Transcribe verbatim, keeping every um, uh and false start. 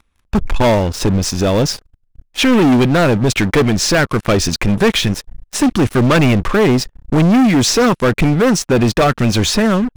"But, Paul," said Missus Ellis, "surely you would not have Mister Goodman sacrifice his convictions simply for money and praise, when you yourself are convinced that his doctrines are sound?"